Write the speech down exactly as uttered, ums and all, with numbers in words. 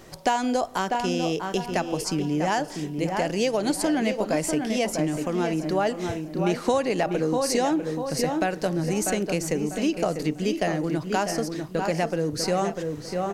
apostando a que esta posibilidad de este riego, no solo en época de sequía, sino en forma habitual, mejore la producción. Los expertos nos dicen que se duplica o triplica en algunos casos lo que es la producción